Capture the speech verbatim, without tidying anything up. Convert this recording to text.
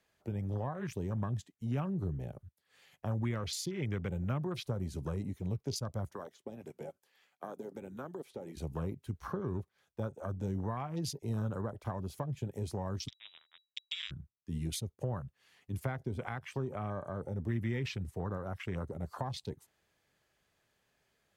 happening largely amongst younger men. And we are seeing, there have been a number of studies of late, you can look this up after I explain it a bit, uh, there have been a number of studies of late to prove that uh, the rise in erectile dysfunction is largely the use of porn. In fact, there's actually uh, an abbreviation for it, or actually an acrostic